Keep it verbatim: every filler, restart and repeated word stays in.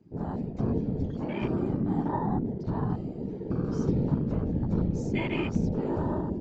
City